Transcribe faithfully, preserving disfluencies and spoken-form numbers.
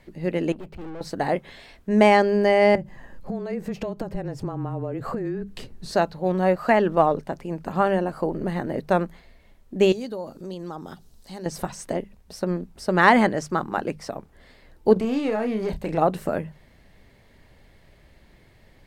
hur det ligger till och sådär. Men eh, hon har ju förstått att hennes mamma har varit sjuk. Så att hon har ju själv valt att inte ha en relation med henne. Utan det är ju då min mamma, hennes faster, som, som är hennes mamma liksom. Och det är jag ju jätteglad för.